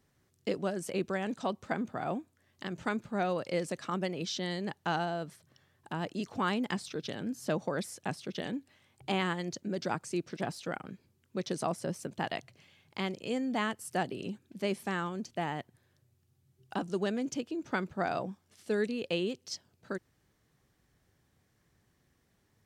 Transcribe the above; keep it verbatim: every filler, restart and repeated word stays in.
It was a brand called Prempro, and Prempro is a combination of uh, equine estrogen, so horse estrogen, and medroxyprogesterone, which is also synthetic. And in that study, they found that of the women taking Prempro, thirty-eight